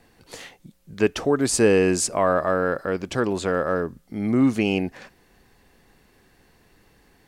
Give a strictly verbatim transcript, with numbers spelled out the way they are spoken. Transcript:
the tortoises are, are or the turtles are, are moving